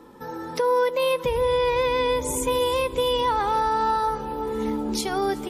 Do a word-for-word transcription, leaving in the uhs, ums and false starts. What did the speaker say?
तूने दिल से दिया जो